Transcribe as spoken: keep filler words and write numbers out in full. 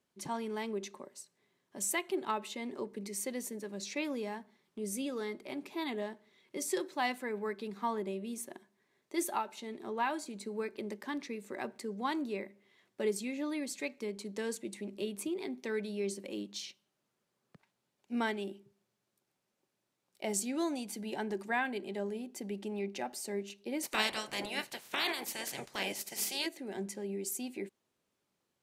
Italian language course. A second option, open to citizens of Australia, New Zealand, and Canada, is to apply for a working holiday visa. This option allows you to work in the country for up to one year, but is usually restricted to those between eighteen and thirty years of age. Money. As you will need to be on the ground in Italy to begin your job search, it is vital that you have the finances in place to see it through until you receive your